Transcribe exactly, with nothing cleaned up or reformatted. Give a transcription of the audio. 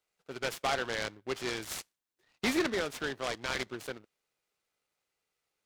for the best Spider-Man, which is, he's going to be on screen for like ninety percent of the